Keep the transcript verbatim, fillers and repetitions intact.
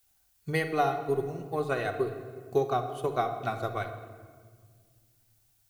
मेब्ला गुरुं अजायाबो गगाब सगाब नाजाबाय।